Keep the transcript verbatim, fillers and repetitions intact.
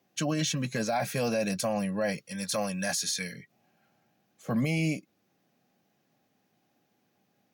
situation because I feel that it's only right and it's only necessary. For me,